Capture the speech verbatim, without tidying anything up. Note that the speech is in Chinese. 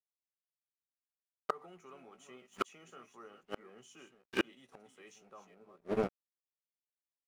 而公主的母亲清顺夫人袁氏也一同随行到蒙古。